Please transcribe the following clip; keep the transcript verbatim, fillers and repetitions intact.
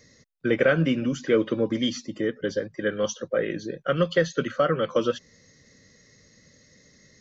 Le grandi industrie automobilistiche presenti nel nostro paese hanno chiesto di fare una cosa